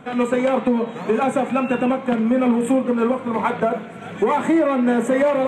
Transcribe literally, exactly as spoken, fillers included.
لأنه سيارته للأسف لم تتمكن من الوصول ضمن الوقت المحدد. وأخيرا سيارة